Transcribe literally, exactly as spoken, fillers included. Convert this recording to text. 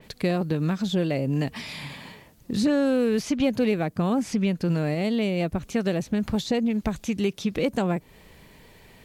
Cœur de Marjolaine. Je... C'est bientôt les vacances, c'est bientôt Noël et à partir de la semaine prochaine, une partie de l'équipe est en vacances.